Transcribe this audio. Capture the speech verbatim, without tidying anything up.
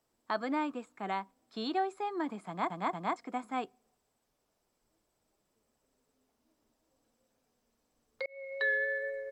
危ないですから黄色い線まで下がってください。